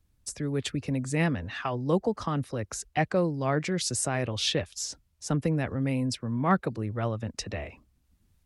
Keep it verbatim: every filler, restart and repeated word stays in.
through which we can examine how local conflicts echo larger societal shifts, something that remains remarkably relevant today.